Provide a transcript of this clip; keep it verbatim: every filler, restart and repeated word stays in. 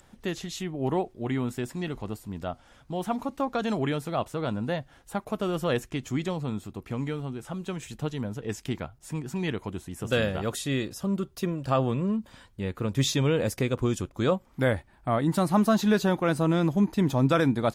십 대 칠십오로 오리온스의 승리를 거뒀습니다. 뭐 삼 쿼터까지는 오리온스가 앞서갔는데 사 쿼터 돼서 에스케이 주희정 선수 또 변기훈 선수의 삼 점 슛이 터지면서 에스케이가 승, 승리를 거둘 수 있었습니다. 네, 역시 선두팀다운 예, 그런 뒷심을 에스케이가 보여줬고요. 네, 어, 인천 삼산 실내체육관에서는 홈팀 전자랜드가